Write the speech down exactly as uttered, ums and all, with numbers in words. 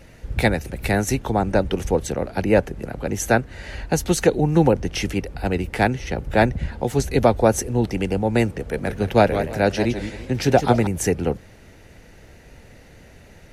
Kenneth McKenzie, comandantul forțelor aliate din Afganistan, a spus că un număr de civili americani și afgani au fost evacuați în ultimele momente pe mergătoarele tragerii, în ciuda amenințărilor